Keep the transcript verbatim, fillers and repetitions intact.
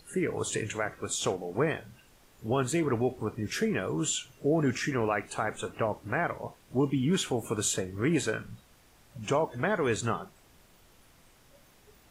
fields to interact with solar wind. Ones able to work with neutrinos, or neutrino-like types of dark matter, will be useful for the same reason. Dark matter is not